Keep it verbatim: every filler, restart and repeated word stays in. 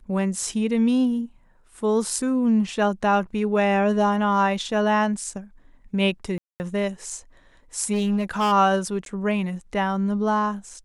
Whence he to me, full soon shalt thou beware thine eye shall answer, make to thee of this, seeing the cause which raineth down the blast.